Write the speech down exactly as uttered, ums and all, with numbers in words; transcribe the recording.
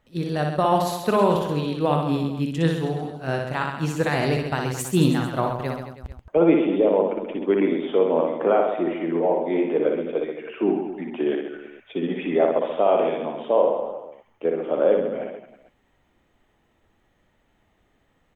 il vostro sui luoghi di Gesù eh, tra Israele e Palestina proprio. Noi visitiamo tutti quelli che sono i classici luoghi della vita di Gesù, quindi significa passare, non so, Gerusalemme,